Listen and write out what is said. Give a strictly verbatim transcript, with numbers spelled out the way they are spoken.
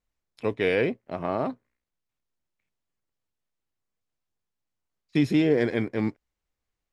Ok, ajá. Sí, sí, en, en, en-